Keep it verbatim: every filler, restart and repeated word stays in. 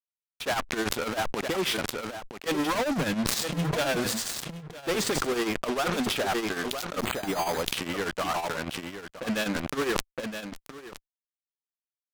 chapters of applications. Of application. In Romans, he does basically eleven chapters of theology or doctrine, and then three or and then three or